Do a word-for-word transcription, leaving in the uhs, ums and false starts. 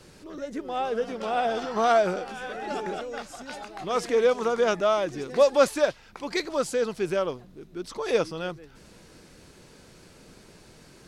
É demais, é demais, é demais. Nós queremos a verdade. Você, por que, que vocês não fizeram? Eu desconheço, né?